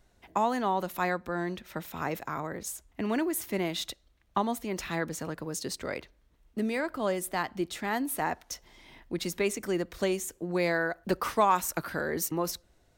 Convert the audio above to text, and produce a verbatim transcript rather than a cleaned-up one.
All in all, the fire burned for five hours. And when it was finished, almost the entire basilica was destroyed. The miracle is that the transept, which is basically the place where the cross occurs, most